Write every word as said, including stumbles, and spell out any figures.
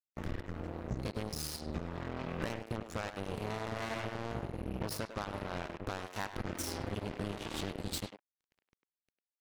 It is American Friday. What's up, uh, by happens? You should, you should